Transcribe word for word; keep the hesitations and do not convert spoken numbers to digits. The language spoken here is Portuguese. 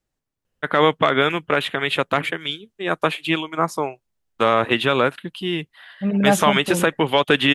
Acaba pagando praticamente a taxa mínima e a taxa de iluminação da rede elétrica, que Iluminação mensalmente sai pública. por volta de